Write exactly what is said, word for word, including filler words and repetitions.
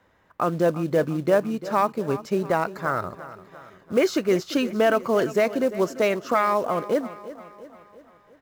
on w w w dot talking with t dot com. Michigan's chief medical executive will stand trial on in